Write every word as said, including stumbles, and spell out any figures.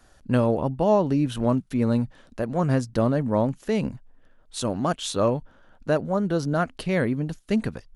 No, a ball leaves one feeling that one has done a wrong thing, so much so that one does not care even to think of it.